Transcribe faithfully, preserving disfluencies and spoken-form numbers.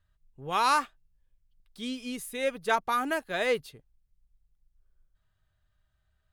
वाह! की ई सेब जापानक अछि?